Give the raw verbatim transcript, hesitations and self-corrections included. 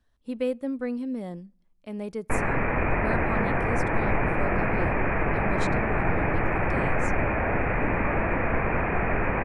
He bade them bring him in, and they did so, whereupon he kissed ground before Gharib, and wished him honor and length of days.